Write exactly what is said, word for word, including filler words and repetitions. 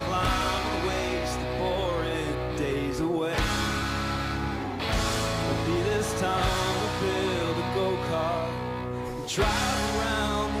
Climb the waves that boring days away. Maybe this time we'll build a go-kart and drive around